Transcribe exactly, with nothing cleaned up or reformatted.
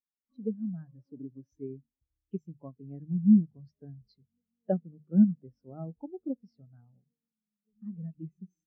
derramada sobre você, que se encontra em harmonia constante, tanto no plano pessoal como profissional. Agradeça